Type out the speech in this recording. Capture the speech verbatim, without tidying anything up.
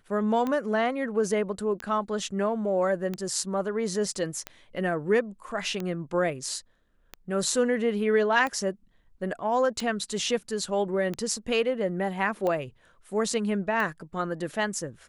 For a moment, Lanyard was able to accomplish no more than to smother resistance in a rib-crushing embrace. No sooner did he relax it than all attempts to shift his hold were anticipated and met halfway, forcing him back upon the defensive.